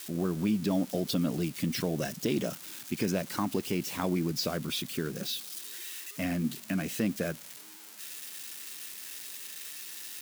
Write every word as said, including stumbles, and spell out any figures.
where we don't ultimately control that data, because that complicates how we would cyber secure this. And and I think that